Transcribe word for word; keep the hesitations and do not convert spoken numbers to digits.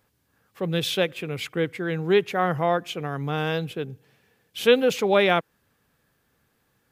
from this section of Scripture. Enrich our hearts and our minds, and send us away, I